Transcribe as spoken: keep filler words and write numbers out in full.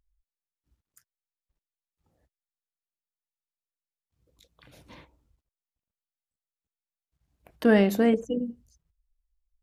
对，所以现